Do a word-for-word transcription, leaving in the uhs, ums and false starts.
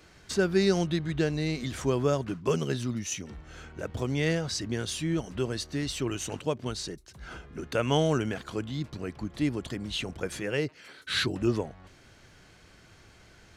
Vous savez, en début d'année, il faut avoir de bonnes résolutions. La première, c'est bien sûr de rester sur le cent trois point sept, notamment le mercredi pour écouter votre émission préférée, Chaud devant.